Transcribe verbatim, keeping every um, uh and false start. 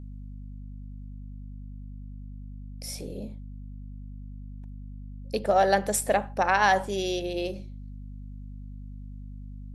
Sì. I collant strappati.